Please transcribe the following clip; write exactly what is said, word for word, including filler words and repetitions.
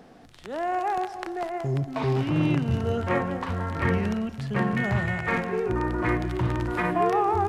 Just let me love you tonight. For